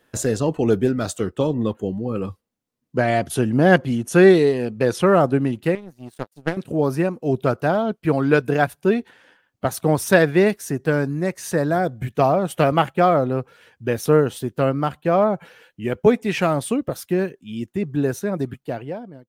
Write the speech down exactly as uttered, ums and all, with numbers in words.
saison pour le Bill Masterton, là, pour moi, là. Ben absolument. Puis, tu sais, Boeser, en deux mille quinze, il est sorti vingt-troisième au total, puis on l'a drafté parce qu'on savait que c'est un excellent buteur. C'est un marqueur, là. Boeser, c'est un marqueur. Il n'a pas été chanceux parce qu'il était blessé en début de carrière, mais